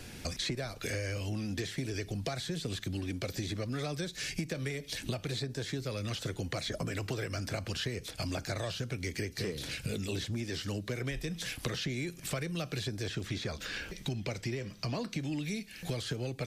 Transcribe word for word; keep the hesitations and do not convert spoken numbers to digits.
a l'Eixirà eh, un desfile de comparses, dels que vulguin participar amb nosaltres, i també la presentació de la nostra comparsa. Home, no podrem entrar potser amb la carrossa perquè crec que sí. les mides no ho permeten, però sí, farem la presentació oficial. Compartirem amb el qui vulgui qualsevol